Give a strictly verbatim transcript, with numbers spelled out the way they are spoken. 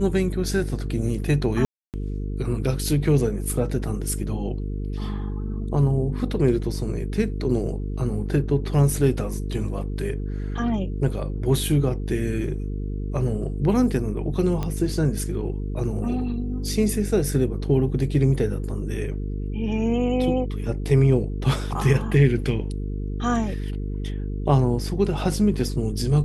の勉強してた時にテトをよくあの学習教材に使ってたんですけど、あの、ふと見ると、そのね、テッドの、あの、テッドトランスレーターズっていうのがあって、あ、はい。なんか募集があって、あの、ボランティアなのでお金は発生しないんですけど、あうの、ん。申請さえすれば登録できるみたいだったんで、ちょっへえ。とやってみようと思ってやってみあると、あ、はい。あの、そこで初めてその字幕